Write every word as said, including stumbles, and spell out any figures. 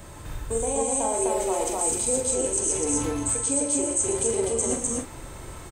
With A S I applied security industry, security has been given its